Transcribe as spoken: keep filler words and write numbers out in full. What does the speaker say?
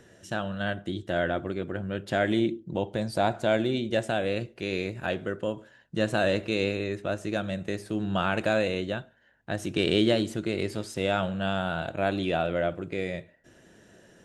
sea un artista, ¿verdad? Porque, por ejemplo, Charlie, vos pensás Charlie y ya sabes que es Hyperpop, ya sabes que es básicamente su marca de ella. Así que ella hizo que eso sea una realidad, ¿verdad? Porque